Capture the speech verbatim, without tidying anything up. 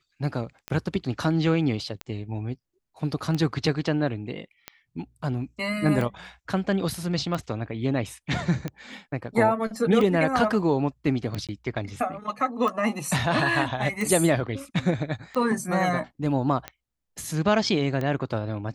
なんか、ブラッド・ピットに感情移入しちゃって、もうめ、ほんと感情ぐちゃぐちゃになるんで、んあの、えなんだろう、ー、簡単におすすめしますとはなんか言えないっす。なんかいや、こう、もうちょっと見るなら覚量的な、悟を持って見てほしいっていう感じですいや、ね。もう覚悟ないです。ないでじゃあ見ないす。方がいいです。そうですまあなんか、ね。でもまあ、素晴らしい映画であることはでも間